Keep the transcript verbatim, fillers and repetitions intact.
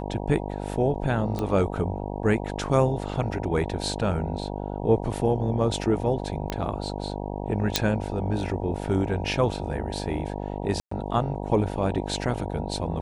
to pick four pounds of oakum, break twelve hundredweight of stones, or perform the most revolting tasks, in return for the miserable food and shelter they receive, is an unqualified extravagance on the